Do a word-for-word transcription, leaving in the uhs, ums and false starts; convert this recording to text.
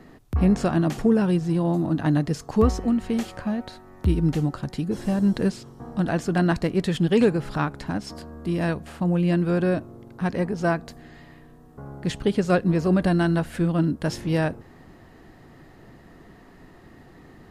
hin zu einer Polarisierung und einer Diskursunfähigkeit, die eben demokratiegefährdend ist. Und als du dann nach der ethischen Regel gefragt hast, die er formulieren würde, hat er gesagt, Gespräche sollten wir so miteinander führen, dass wir